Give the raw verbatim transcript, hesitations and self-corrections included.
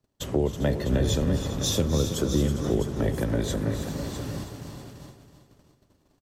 export mechanism similar to the import mechanism.